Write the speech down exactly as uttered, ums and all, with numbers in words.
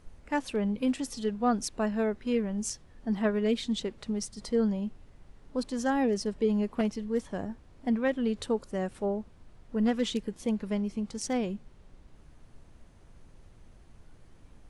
Catherine, interested at once by her appearance and her relationship to Mister Tilney, was desirous of being acquainted with her, and readily talked therefore, whenever she could think of anything to say.